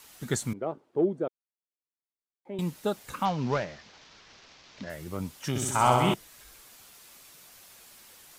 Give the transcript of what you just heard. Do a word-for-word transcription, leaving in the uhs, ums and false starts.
듣겠습니다. 도우자 Paint the Town Red. 네, 이번 주 사 위